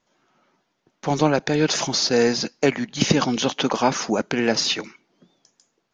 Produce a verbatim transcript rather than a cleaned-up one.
Pendant la période française, elle eut différentes orthographes ou appellations.